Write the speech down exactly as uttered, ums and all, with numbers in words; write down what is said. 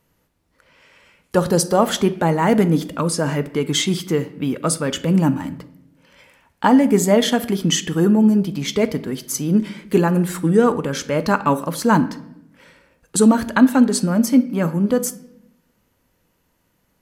Doch das Dorf steht beileibe nicht außerhalb der Geschichte, wie Oswald Spengler meint. Alle gesellschaftlichen Strömungen, die die Städte durchziehen, gelangen früher oder später auch aufs Land. So macht Anfang des neunzehnten Jahrhunderts